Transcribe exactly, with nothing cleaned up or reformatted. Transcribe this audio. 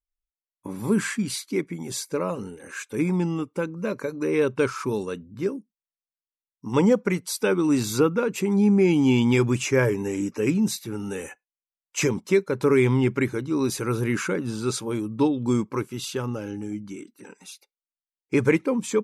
В высшей степени странно, что именно тогда, когда я отошел от дел, мне представилась задача не менее необычайная и таинственная, чем те, которые мне приходилось разрешать за свою долгую профессиональную деятельность. И притом все